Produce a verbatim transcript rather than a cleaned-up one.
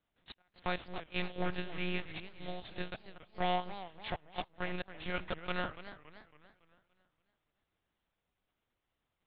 Any more disease, most is wrong. Offering that you're the winner.